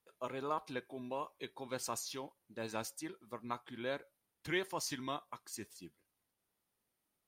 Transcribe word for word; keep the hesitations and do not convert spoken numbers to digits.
relate les combats et conversations dans un style vernaculaire très facilement accessible.